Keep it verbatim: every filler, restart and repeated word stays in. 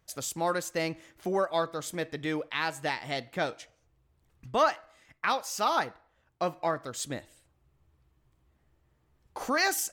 It's the smartest thing for Arthur Smith to do as that head coach. But outside of Arthur Smith, Chris